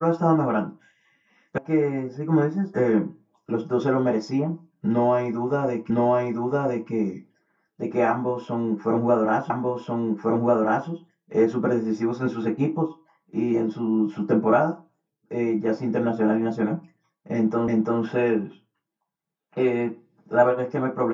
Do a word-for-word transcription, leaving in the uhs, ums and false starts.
ha estado mejorando. Que sí, como dices, eh, los dos se lo merecían. No hay duda de que, no hay duda de que, de que ambos son, fueron jugadorazos, ambos son, fueron jugadorazos, eh, súper decisivos en sus equipos y en su, su temporada, eh, ya sea internacional y nacional. Entonces, entonces eh, la verdad es que no hay problema.